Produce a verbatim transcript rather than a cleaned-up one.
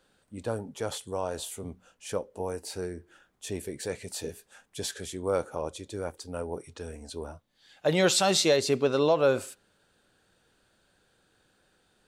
You don't just rise from shop boy to chief executive just because you work hard. You do have to know what you're doing as well. And you're associated with a lot of